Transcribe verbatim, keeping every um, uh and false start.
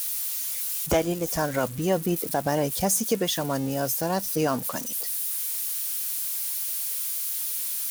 دلیلتان را بیابید و برای کسی که به شما نیاز دارد قیام کنید.